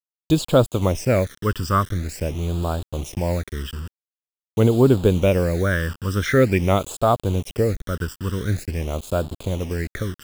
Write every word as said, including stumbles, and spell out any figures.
distrust of myself, which has often beset me in life on small occasions, when it would have been better away, was assuredly not stopped in its growth by this little incident outside the Canterbury coach.